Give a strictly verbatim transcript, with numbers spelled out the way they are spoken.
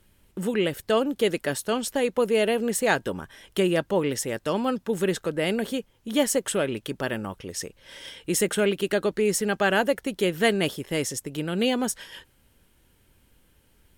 βουλευτών και δικαστών στα υποδιερεύνηση άτομα και η απόλυση ατόμων που βρίσκονται ένοχοι για σεξουαλική παρενόχληση. Η σεξουαλική κακοποίηση είναι απαράδεκτη και δεν έχει θέση στην κοινωνία μας.